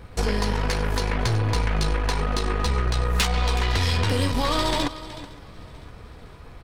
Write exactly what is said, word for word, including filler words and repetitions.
But it won't